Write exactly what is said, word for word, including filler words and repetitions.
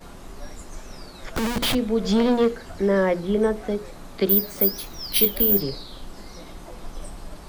Включи будильник на одиннадцать тридцать четыре.